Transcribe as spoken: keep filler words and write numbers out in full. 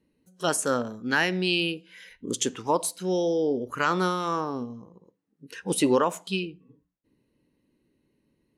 Това са наеми, счетоводство, охрана, осигуровки.